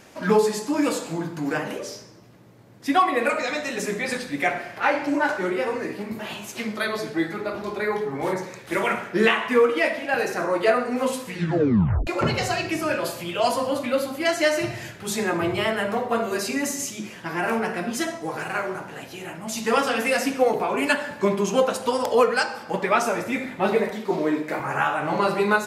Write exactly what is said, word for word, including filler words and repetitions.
¿Los estudios culturales? Si no, miren, rápidamente les empiezo a explicar. Hay una teoría donde dijeron, ay, es que no traemos el proyector, tampoco traigo plumones. Pero bueno, la teoría aquí la desarrollaron unos filósofos. Que bueno, ya saben que eso de los filósofos, filosofía se hace pues en la mañana, ¿no? Cuando decides si agarrar una camisa o agarrar una playera, ¿no? Si te vas a vestir así como Paulina, con tus botas todo all black, o te vas a vestir más bien aquí como el camarada, ¿no? Más bien más